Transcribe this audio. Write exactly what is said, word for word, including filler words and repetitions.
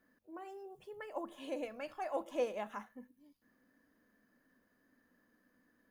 ไม่ พี่ไม่โอเค ไม่ค่อยโอเคอะค่ะ